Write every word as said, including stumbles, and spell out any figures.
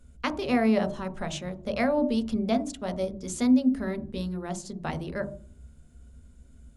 At the area of high pressure, the air will be condensed by the descending current being arrested by the Earth.